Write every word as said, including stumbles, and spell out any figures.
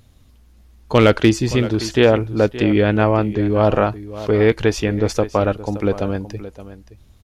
Con la crisis industrial, la actividad en Abando y Barra fue decreciendo hasta parar completamente.